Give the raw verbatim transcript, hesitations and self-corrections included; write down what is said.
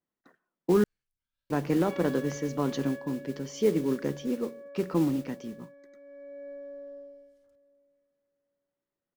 Ulloa riteneva che l'opera dovesse svolgere un compito sia divulgativo che comunicativo.